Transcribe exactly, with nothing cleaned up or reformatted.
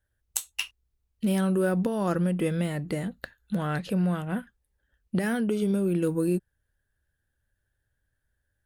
Nino dwe aboro me dwe me adek mwaka ki mwaka dano ducu me wi lobogi